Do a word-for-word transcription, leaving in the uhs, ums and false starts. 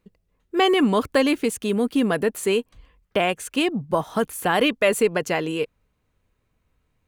میں نے مختلف اسکیموں کی مدد سے ٹیکس کے بہت سارے پیسے بچا لیے۔